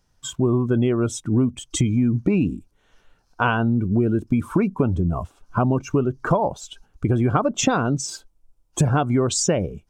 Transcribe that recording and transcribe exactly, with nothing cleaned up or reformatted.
will the nearest route to you be? And will it be frequent enough? How much will it cost? Because you have a chance to have your say.